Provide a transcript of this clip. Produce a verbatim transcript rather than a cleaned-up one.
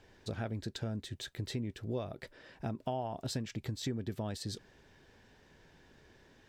are having to turn to to continue to work um, are essentially consumer devices.